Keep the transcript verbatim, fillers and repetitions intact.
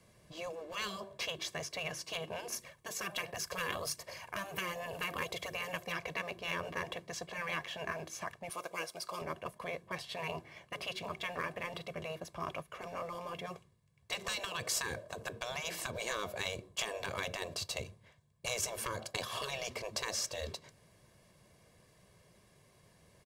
you will teach this to your students, the subject is closed. And then they waited to the end of the academic year and then took disciplinary action and sacked me for the gross misconduct of questioning the teaching of gender identity belief as part of criminal law module. Did they not accept that the belief that we have a gender identity is in fact a highly contested